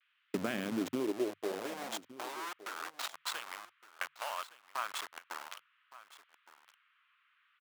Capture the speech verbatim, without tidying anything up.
The band is notable for singing and pause time